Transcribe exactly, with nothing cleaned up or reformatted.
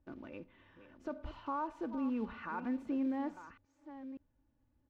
So possibly you haven't seen this,